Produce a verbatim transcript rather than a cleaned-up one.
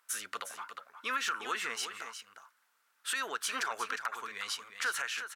自己不懂了，因为是螺旋形的，所以我经常会被打回原形，这才是